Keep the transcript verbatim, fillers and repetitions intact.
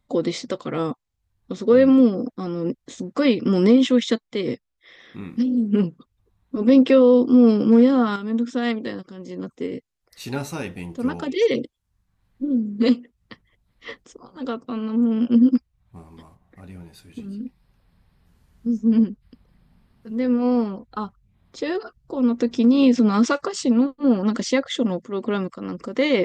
校でしてたから、そこでうん。もう、あの、すっごいもう燃焼しちゃって、うん。うんもう勉強、もう、もうやだ、めんどくさい、みたいな感じになってしなさい、勉強。た中で、うん、ね、つまんなかったんだ、もう。まあまあ、あるよね、そういう時期。うん、うんでも、あ、中学校の時に、その朝霞市の、なんか市役所のプログラムかなんかで、